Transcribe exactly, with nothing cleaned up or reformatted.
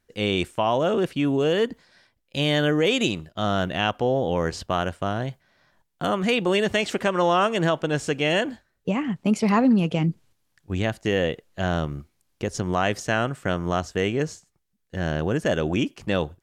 a follow if you would, and a rating on Apple or Spotify. Um, hey, Belina, thanks for coming along and helping us again. Yeah, thanks for having me again. We have to um, get some live sound from Las Vegas. Uh, what is that, a week? No,